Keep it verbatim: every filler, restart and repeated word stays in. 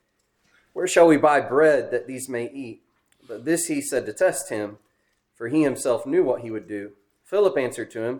Where shall we buy bread that these may eat? But this he said to test him, for he himself knew what he would do. Philip answered to him,